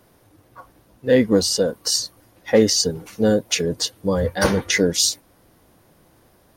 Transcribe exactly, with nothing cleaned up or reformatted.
Negressets hastened, nurtured my amateurs.